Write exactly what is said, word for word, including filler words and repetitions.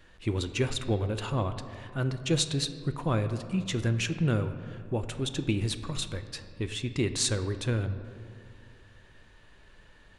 She was a just woman at heart, and justice required that each of them should know what was to be his prospect if she did so return.